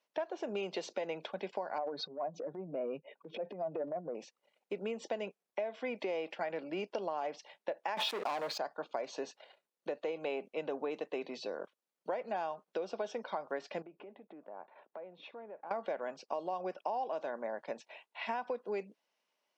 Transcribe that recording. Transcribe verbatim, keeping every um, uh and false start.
That doesn't mean just spending twenty-four hours once every May reflecting on their memories. It means spending every day trying to lead the lives that actually honor sacrifices that they made in the way that they deserve. Right now, those of us in Congress can begin to do that by ensuring that our veterans, along with all other Americans, have what we